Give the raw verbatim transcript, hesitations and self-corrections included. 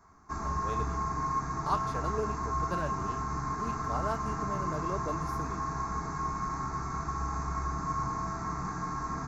ఆ క్షణంలోని గొప్పతనాన్ని ఈ కాలాతీతమైన నగలో బంధిస్తుంది.